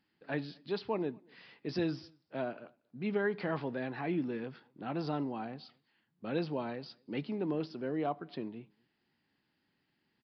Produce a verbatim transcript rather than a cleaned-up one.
I just wanted, it says, uh, be very careful then how you live, not as unwise, but as wise, making the most of every opportunity,